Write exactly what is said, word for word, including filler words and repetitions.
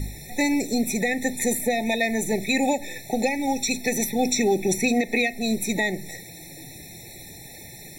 Инцидентът с Малена Замфирова. Кога научихте за случилото се и неприятния инцидент?